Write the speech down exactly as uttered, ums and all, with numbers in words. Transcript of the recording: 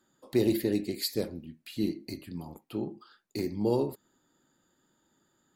périphérique externe du pied et du manteau est mauve.